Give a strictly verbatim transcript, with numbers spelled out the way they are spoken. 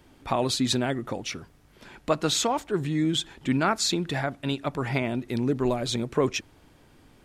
policies in agriculture. But the softer views do not seem to have any upper hand in liberalizing approaches.